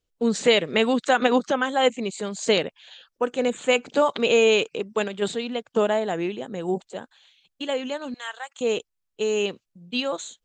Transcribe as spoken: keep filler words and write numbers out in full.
Un ser, me gusta, me gusta más la definición ser, porque en efecto, me- eh, eh, bueno, yo soy lectora de la Biblia, me gusta, y la Biblia nos narra que eh, Dios